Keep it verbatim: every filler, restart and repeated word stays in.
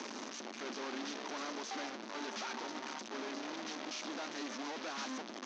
شما فضاری میکنن واسه مهمونهای فدامون گلای میمونی گوش میدن حیوونا به حرفا